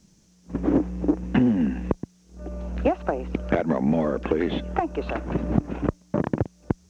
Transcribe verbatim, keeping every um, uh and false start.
Yes, please. Admiral Moore, please. Thank you, sir.